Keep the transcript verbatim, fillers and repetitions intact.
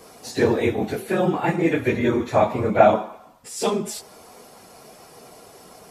Still able to film, I made a video talking about some